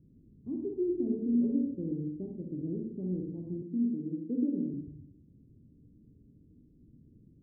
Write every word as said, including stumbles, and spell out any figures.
African country also expect that the very strong reporting season is beginning.